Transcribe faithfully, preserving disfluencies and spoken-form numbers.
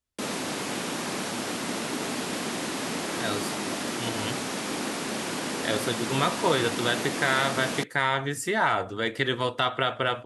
É, eu, uhum. É, eu só digo uma coisa, tu vai ficar, vai ficar viciado, vai querer voltar pra, pra